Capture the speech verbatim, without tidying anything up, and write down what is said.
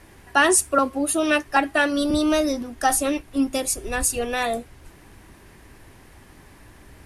Paz propuso una Carta Mínima de Educación Internacional.